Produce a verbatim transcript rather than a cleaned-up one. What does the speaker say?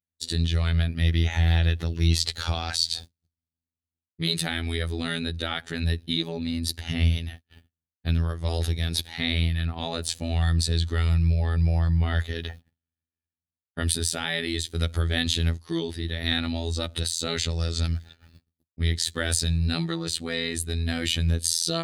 enjoyment may be had at the least cost. Meantime, we have learned the doctrine that evil means pain, and the revolt against pain in all its forms has grown more and more marked. From societies for the prevention of cruelty to animals up to socialism, we express in numberless ways the notion that suffering